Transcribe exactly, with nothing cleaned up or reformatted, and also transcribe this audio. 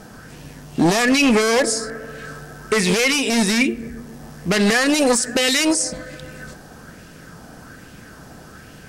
Learning words is very easy, but learning spellings